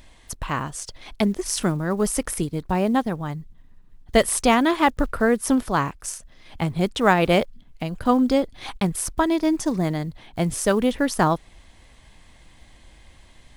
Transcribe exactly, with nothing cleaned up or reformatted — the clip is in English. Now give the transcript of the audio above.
passed, and this rumor was succeeded by another one, that Stana had procured some flax, and had dried it, and combed it, and spun it into linen, and sewed it herself.